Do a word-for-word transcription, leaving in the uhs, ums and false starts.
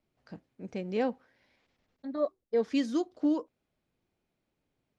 entendeu? Quando eu fiz o cu